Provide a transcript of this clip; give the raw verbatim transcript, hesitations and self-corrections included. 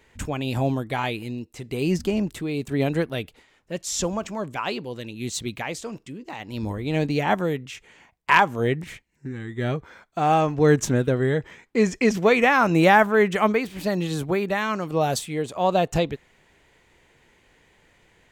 twenty homer guy in today's game, two eighty, three hundred, like that's so much more valuable than it used to be. Guys don't do that anymore. You know, the average, average, there you go, um, wordsmith over here, is is way down. The average on base percentage is way down over the last few years, all that type of